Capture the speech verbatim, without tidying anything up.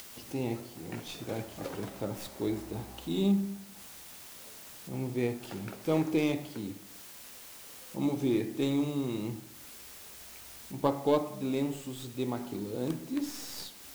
O que tem aqui? Vamos tirar aqui para ficar as coisas daqui. Vamos ver aqui. Então tem aqui. Vamos ver. Tem um, um pacote de lenços demaquilantes.